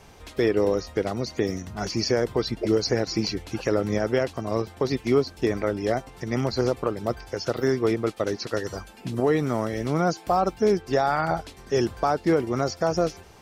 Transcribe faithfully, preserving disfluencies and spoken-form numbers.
pero esperamos que así sea de positivo ese ejercicio y que la unidad vea con ojos positivos que en realidad tenemos esa problemática, ese riesgo ahí en Valparaíso, Caquetá. Bueno, en unas partes ya el patio de algunas casas